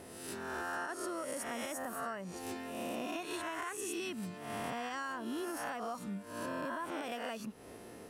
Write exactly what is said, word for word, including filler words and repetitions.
Otto ist mein bester Freund. Kennt mich mein ganzes Leben. Naja, minus drei Wochen. Wir waren bei der gleichen